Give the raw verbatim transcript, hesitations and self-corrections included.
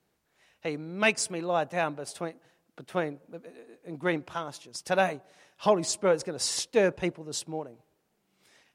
He makes me lie down between, between in green pastures. Today, Holy Spirit's going to stir people this morning.